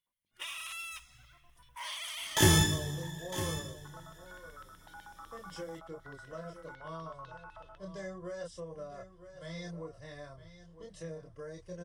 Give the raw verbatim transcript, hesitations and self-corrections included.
Jacob was left alone, and there wrestled a man with him until the breaking of